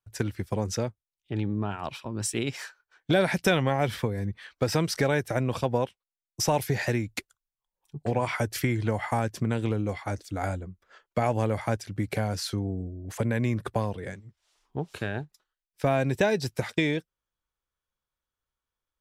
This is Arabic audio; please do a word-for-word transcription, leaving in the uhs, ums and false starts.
في فرنسا؟ يعني ما أعرفه بس إيه. لا لا حتى أنا ما أعرفه يعني، بس أمس قريت عنه خبر صار في حريق وراحت فيه لوحات من أغلى اللوحات في العالم، بعضها لوحات البيكاسو وفنانين كبار يعني. أوكي. فنتائج التحقيق